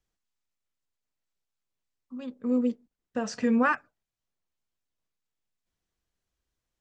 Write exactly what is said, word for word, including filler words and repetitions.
Oui, oui, oui. Parce que moi,